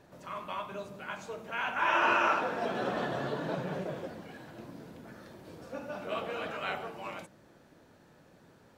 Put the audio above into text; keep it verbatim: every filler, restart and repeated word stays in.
Tom Bombadil's bachelor pad. Ah! You'll do a performance.